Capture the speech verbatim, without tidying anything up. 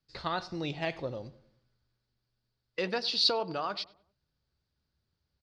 constantly heckling him. And that's just so obnoxious.